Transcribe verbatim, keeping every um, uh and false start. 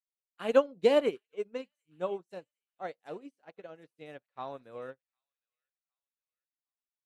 I don't get it. It makes no sense. Alright, at least I could understand if Colin Miller